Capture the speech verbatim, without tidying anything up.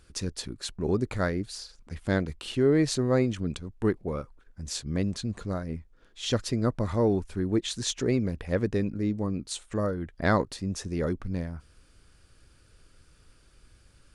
To explore the caves, they found a curious arrangement of brickwork and cement and clay, shutting up a hole through which the stream had evidently once flowed out into the open air.